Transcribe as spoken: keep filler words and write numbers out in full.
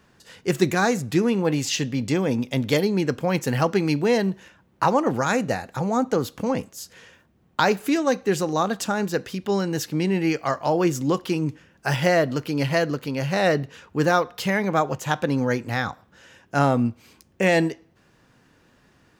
If the guy's doing what he should be doing and getting me the points and helping me win, I want to ride that. I want those points. I feel like there's a lot of times that people in this community are always looking ahead, looking ahead, looking ahead without caring about what's happening right now. Um, and